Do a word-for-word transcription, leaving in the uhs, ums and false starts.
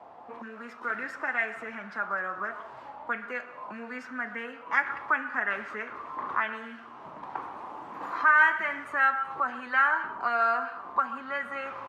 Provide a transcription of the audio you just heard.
Movies produce करायचे ह्यांच्याबरोबर, पण ते मूवीजमध्ये ॲक्ट पण करायचे. आणि हा त्यांचा पहिला पहिलं जे